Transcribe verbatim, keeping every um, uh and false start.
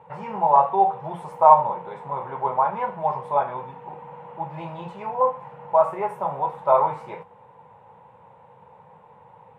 один молоток двусоставной. То есть мы в любой момент можем с вами удлинить его посредством вот второй секции.